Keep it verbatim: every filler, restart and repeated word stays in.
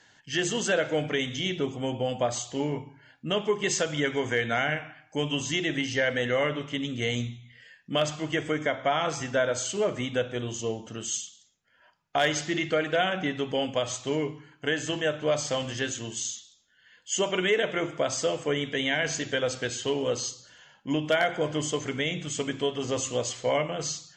Jesus era compreendido como bom pastor, não porque sabia governar, conduzir e vigiar melhor do que ninguém, mas porque foi capaz de dar a sua vida pelos outros. A espiritualidade do bom pastor resume a atuação de Jesus. Sua primeira preocupação foi empenhar-se pelas pessoas, lutar contra o sofrimento sob todas as suas formas,